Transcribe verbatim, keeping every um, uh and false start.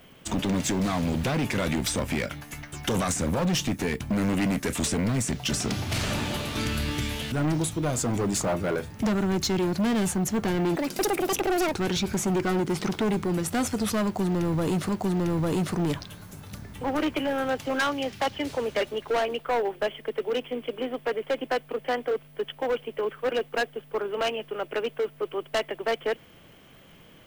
Национално Дарик радио в София. Това са водещите на новините в осемнайсет часа. Дами и господа, аз съм Владислав Велев. Добър вечер и от мен, аз съм Цветана Минка. Отвършиха синдикалните структури по места. Светослава Кузманова, Инфо Кузманова информира. Говорителя на Националния стачен комитет Николай Николов беше категоричен, че близо петдесет и пет процента от стачкуващите отхвърлят проектоспоразумението на правителството от петък вечер,